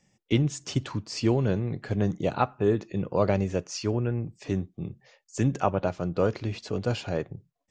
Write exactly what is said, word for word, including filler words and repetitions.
Institutionen können ihr Abbild in Organisationen finden, sind aber davon deutlich zu unterscheiden.